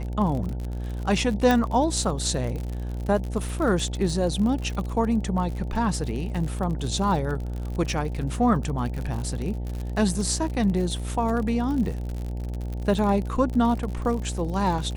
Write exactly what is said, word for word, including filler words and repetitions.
own. I should then also say that the first is as much according to my capacity and from desire, which I conform to my capacity, as the second is far beyond it, that I could not approach the last